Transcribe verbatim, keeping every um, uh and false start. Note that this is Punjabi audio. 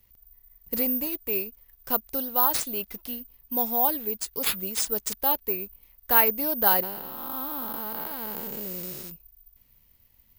ਰਿੰਦੀ ਤੇ ਖਬਤੁਲਵਾਸ ਲੇਖਕੀ ਮਾਹੌਲ ਵਿਚ ਉਸ ਦੀ ਸਵੱਛਤਾ ਤੇ ਕਾਇਦਿਓਦਾਰੀ